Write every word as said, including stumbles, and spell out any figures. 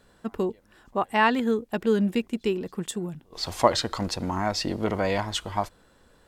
på, hvor ærlighed er blevet en vigtig del af kulturen. Så folk skal komme til mig og sige, ved du hvad, jeg har sgu haft